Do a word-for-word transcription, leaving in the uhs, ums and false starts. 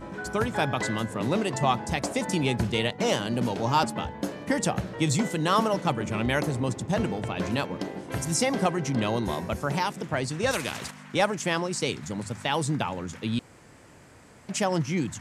It's thirty-five bucks a month for unlimited talk, text, fifteen gigs of data, and a mobile hotspot. Pure Talk gives you phenomenal coverage on America's most dependable five G network. It's the same coverage you know and love, but for half the price of the other guys. The average family saves almost one thousand dollars a year. I challenge you to